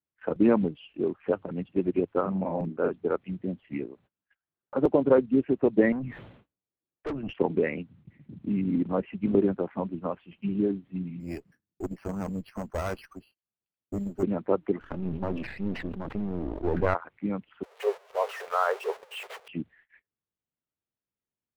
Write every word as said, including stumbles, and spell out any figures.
sabemos, eu certamente deveria estar numa unidade de terapia intensiva. Mas, ao contrário disso, eu estou bem, todos estão bem, e nós seguimos a orientação dos nossos guias, e eles são realmente fantásticos. Fomos orientados pelos caminhos mais difíceis, nós temos o olhar atento sobre todos os nossos finais, algum tipo de